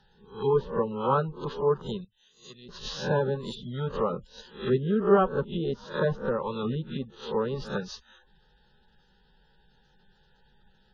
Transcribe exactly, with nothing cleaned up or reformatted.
goes from one to fourteen, in which seven is neutral. When you drop the pH tester on a liquid, for instance,